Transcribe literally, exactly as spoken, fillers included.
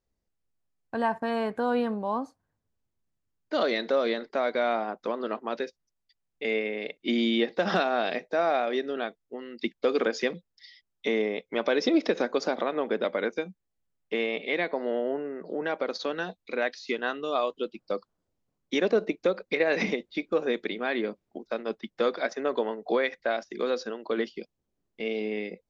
Hola Fede, ¿todo bien vos? Todo bien, todo bien. Estaba acá tomando unos mates eh, y estaba, estaba viendo una, un TikTok recién. Eh, me apareció, ¿viste esas cosas random que te aparecen? Eh, era como un- una persona reaccionando a otro TikTok. Y el otro TikTok era de chicos de primario usando TikTok, haciendo como encuestas y cosas en un colegio. Eh,